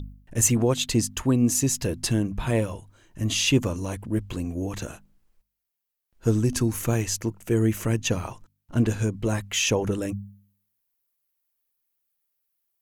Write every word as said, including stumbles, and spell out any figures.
as he watched his twin sister turn pale and shiver like rippling water. Her little face looked very fragile under her black shoulder length.